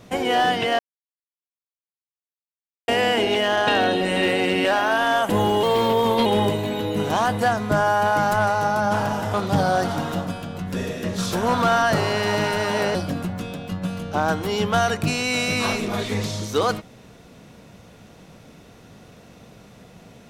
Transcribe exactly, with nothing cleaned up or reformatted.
Yeah, yeah. Adama Shumae Ani Margish Zot